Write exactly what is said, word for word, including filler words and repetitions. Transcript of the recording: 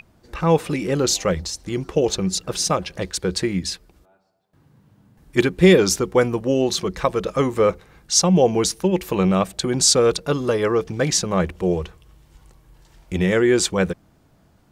powerfully illustrates the importance of such expertise. It appears that when the walls were covered over, someone was thoughtful enough to insert a layer of masonite board. In areas where the